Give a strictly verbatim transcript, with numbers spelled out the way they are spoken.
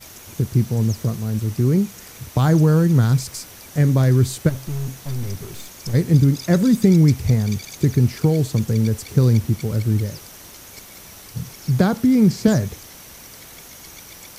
the people on the front lines are doing by wearing masks and by respecting our neighbors, right? And doing everything we can to control something that's killing people every day. That being said,